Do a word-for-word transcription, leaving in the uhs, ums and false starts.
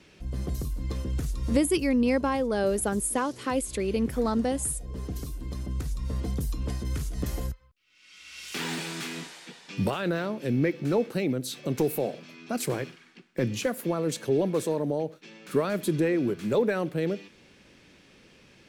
Visit your nearby Lowe's on South High Street in Columbus. Buy now and make no payments until fall. That's right. At Jeff Weiler's Columbus Auto Mall, drive today with no down payment